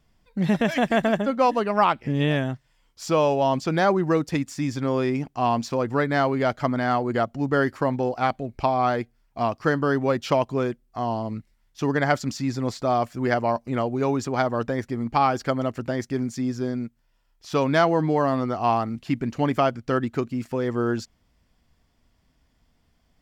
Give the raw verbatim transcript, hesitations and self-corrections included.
Took off like a rocket. Yeah. So um, so now we rotate seasonally. Um, so like right now we got coming out, we got blueberry crumble, apple pie, uh, cranberry white chocolate. Um, so we're gonna have some seasonal stuff. We have our, you know, we always will have our Thanksgiving pies coming up for Thanksgiving season. So now we're more on the on keeping twenty-five to thirty cookie flavors.